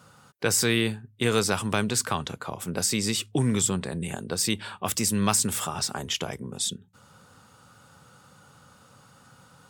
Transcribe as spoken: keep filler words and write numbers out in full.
dass sie ihre Sachen beim Discounter kaufen, dass sie sich ungesund ernähren, dass sie auf diesen Massenfraß einsteigen müssen.